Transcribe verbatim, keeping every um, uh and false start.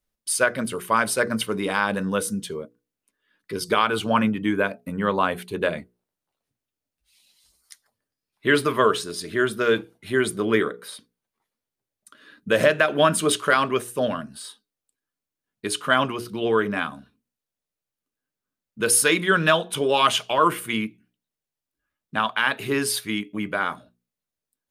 seconds or five seconds for the ad and listen to it, because God is wanting to do that in your life today. Here's the verses. Here's the, here's the lyrics. The head that once was crowned with thorns is crowned with glory now. The Savior knelt to wash our feet. Now at his feet we bow.